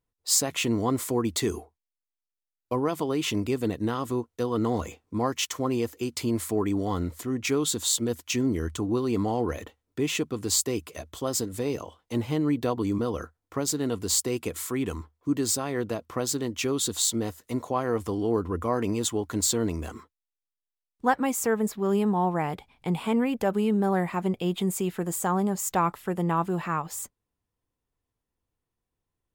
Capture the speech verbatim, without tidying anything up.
Section one forty-two. A revelation given at Nauvoo, Illinois, March twentieth, eighteen forty-one through Joseph Smith Junior to William Allred, Bishop of the Stake at Pleasant Vale, and Henry W. Miller, President of the Stake at Freedom, who desired that President Joseph Smith inquire of the Lord regarding His will concerning them. Let my servants William Allred and Henry W. Miller have an agency for the selling of stock for the Nauvoo House.